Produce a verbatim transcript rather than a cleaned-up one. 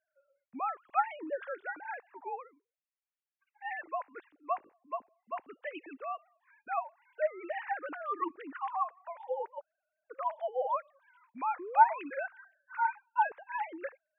En wat, wat, wat, wat betekent dat? Nou, velen hebben een roeping gehad van God, het al gehoord, maar weinig gaan uiteindelijk